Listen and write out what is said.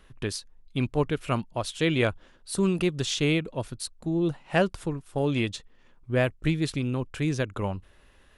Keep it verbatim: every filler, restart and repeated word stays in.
Cactus, imported from Australia, soon gave the shade of its cool, healthful foliage where previously no trees had grown.